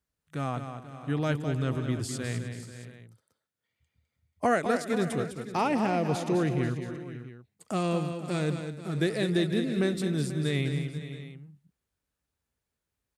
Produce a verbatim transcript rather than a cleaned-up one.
God, your life will never be the same. All right, let's get into it. I have a story here of, uh, they, and they didn't mention his name.